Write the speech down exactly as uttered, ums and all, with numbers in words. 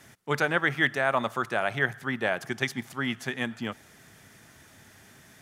which I never hear dad on the first dad. I hear three dads because it takes me three to end, you know.